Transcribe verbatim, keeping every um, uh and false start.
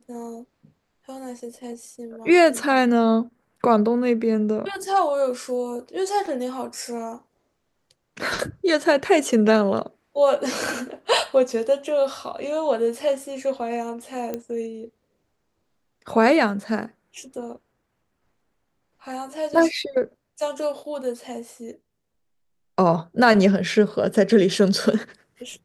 呢？还有哪些菜系吗？粤菜呢？广东那边的粤菜我有说，粤菜肯定好吃啊。粤菜太清淡了。我我觉得这个好，因为我的菜系是淮扬菜，所以淮扬菜是的，淮扬菜就是那是江浙沪的菜系。哦，那你很适合在这里生存。